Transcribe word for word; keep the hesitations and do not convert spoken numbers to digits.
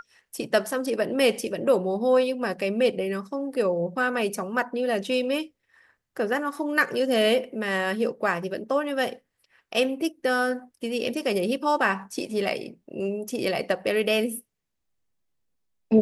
Chị tập xong chị vẫn mệt, chị vẫn đổ mồ hôi, nhưng mà cái mệt đấy nó không kiểu hoa mày chóng mặt như là gym ấy. Cảm giác nó không nặng như thế mà hiệu quả thì vẫn tốt như vậy. Em thích ờ, cái gì, em thích cả nhảy hip hop à? Chị thì lại ừ, chị thì lại tập belly dance.